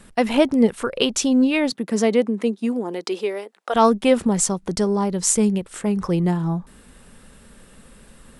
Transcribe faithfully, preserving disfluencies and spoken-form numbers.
I've hidden it for eighteen years because I didn't think you wanted to hear it, but I'll give myself the delight of saying it frankly now.